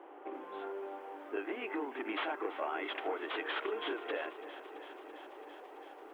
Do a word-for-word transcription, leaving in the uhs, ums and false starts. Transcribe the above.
The vehicle to be sacrificed for this exclusive test